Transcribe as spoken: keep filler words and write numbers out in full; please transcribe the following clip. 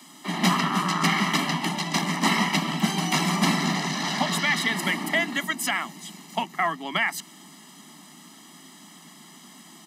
Hulk smash hands make ten different sounds. Hulk Power Glow Mask